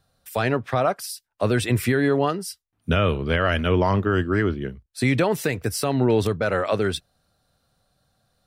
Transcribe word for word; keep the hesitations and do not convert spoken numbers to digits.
finer products, others inferior ones? No, there I no longer agree with you. So you don't think that some rules are better, others...